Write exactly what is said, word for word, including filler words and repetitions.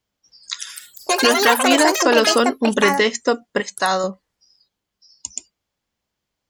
Nuestras vidas solo son un pretexto prestado.